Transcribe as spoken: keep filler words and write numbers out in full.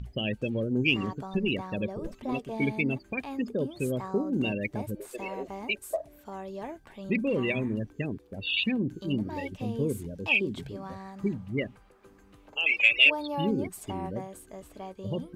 sajten var det nog ingen som tvekade på. Men att det skulle finnas faktiska observationer är kanske lite. Vi börjar med ett ganska känt inlägg som började tjugohundratio. When your new service is ready,